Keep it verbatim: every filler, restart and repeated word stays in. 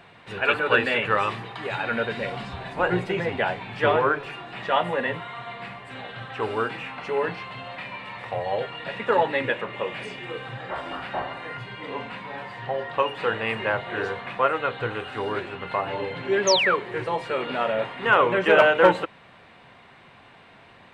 I don't know their names. Drum? Yeah, I don't know their names. What? Who's the main guy? John, George. John Lennon. George. George. Paul. I think they're all named after popes. All popes are named after. Well, I don't know if there's a George in the Bible. There's also there's also not a. No, there's, uh, there's